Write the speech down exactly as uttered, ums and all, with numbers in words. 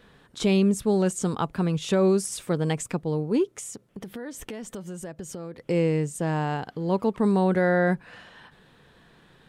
James will list some upcoming shows for the next couple of weeks. The first guest of this episode is a local promoter,